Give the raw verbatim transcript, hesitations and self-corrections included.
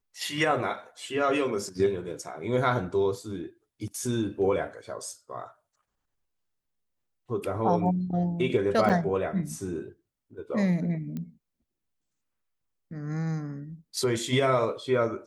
需要拿需要用的时间有点长，因为它很多是一次播两个小时吧，然后一个礼拜播两次那种。嗯嗯嗯，所以需要需要